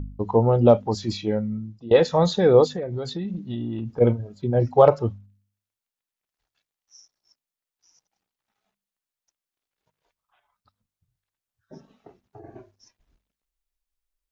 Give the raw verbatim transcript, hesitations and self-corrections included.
Quedó como en la posición diez, once, doce, algo así, y terminó al final cuarto.